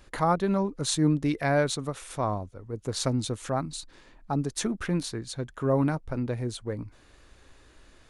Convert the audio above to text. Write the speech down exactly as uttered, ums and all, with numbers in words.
Cardinal assumed the airs of a father with the sons of France, and the two princes had grown up under his wing.